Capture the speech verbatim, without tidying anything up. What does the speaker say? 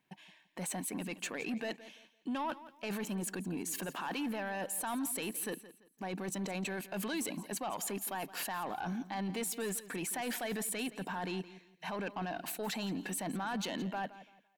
they're sensing a victory. But not everything is good news for the party. There are some seats that Labor is in danger of, of losing as well, seats like Fowler. And this was a pretty safe Labor seat. The party held it on a fourteen percent margin, but